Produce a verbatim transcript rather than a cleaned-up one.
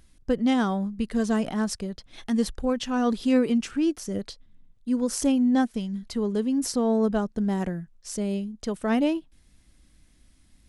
But now, because I ask it, and this poor child here entreats it, you will say nothing to a living soul about the matter, say, till Friday?"